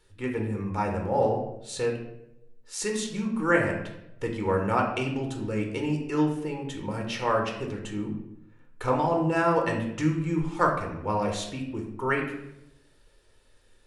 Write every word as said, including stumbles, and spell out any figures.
given him by them all, said, "Since you grant that you are not able to lay any ill thing to my charge hitherto, come on now, and do you hearken while I speak with great